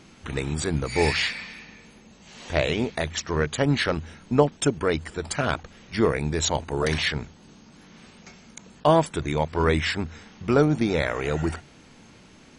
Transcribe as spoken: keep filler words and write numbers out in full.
Openings in the bush. Pay extra attention not to break the tap during this operation. After the operation, blow the area with